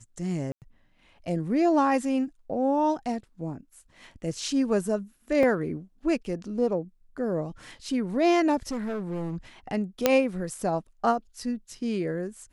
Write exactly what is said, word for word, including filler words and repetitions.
dead, and realizing all at once that she was a very wicked little girl, she ran up to her room and gave herself up to tears.